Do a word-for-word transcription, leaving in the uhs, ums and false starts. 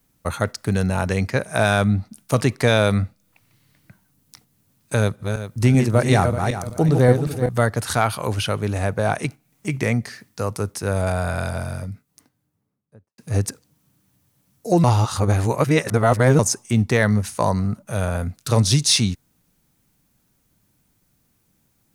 hard kunnen nadenken. Um, wat ik... Um, uh, uh, dingen waar, ja, waar, ja, onderwerpen waar ik het graag over zou willen hebben. Ja, ik, ik denk dat het... Uh, het, het ongeveer, waarbij dat in termen van uh, transitie